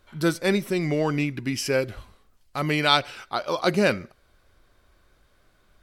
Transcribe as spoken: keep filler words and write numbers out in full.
Does anything more need to be said? I mean, I, I again,